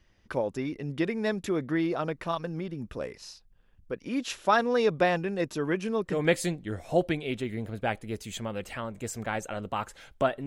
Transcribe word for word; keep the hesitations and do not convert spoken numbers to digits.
difficulty in getting them to agree on a common meeting place. But each finally abandoned its original... Con- Joe Mixon, you're hoping A J Green comes back to get you some other talent, get some guys out of the box. But